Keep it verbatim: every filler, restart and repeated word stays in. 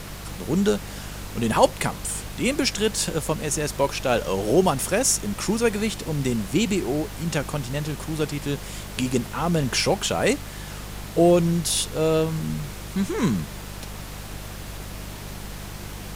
Runde. Und den Hauptkampf, den bestritt vom S C S Boxstall Roman Fress im Cruisergewicht um den W B O Intercontinental Cruiser Titel gegen Armen Ksokzai. Und, ähm, hm,